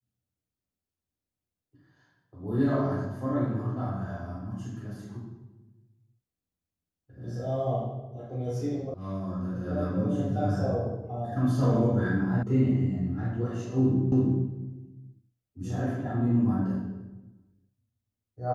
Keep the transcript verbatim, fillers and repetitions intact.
طب وايه رأيك هتتفرج النهارده على ماتش الكلاسيكو؟ بس اه احنا كنا ناسينه بقى. اه ده ده ده كمان ماتش يوم خمسة ده وح- خمسة وربع، ميعاد تاني يعني، ميعاد وحش قوي. مش عارف ليه عاملينه الميعاد ده.